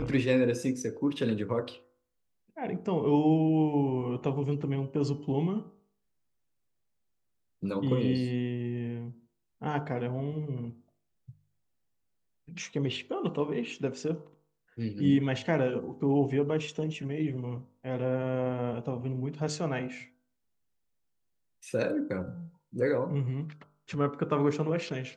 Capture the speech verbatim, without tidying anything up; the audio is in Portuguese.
outro gênero assim que você curte, além de rock? Cara, então, eu, eu tava ouvindo também um Peso Pluma Não conheço. e. Ah, cara, é um. Acho que é mexicano, talvez, deve ser. E, Uhum. mas, cara, o que eu ouvia bastante mesmo era. Eu tava ouvindo muito Racionais. Sério, cara? Legal. Uhum. Tinha uma época que eu tava gostando bastante.